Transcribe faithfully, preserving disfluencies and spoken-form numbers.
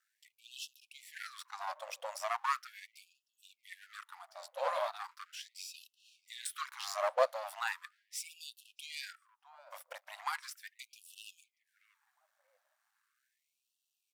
Никаких фразу сказал о том, что он зарабатывает, и по его меркам это здорово, да, там шестьдесят, или столько же зарабатывал в найме. Самое крутое в предпринимательстве – это время.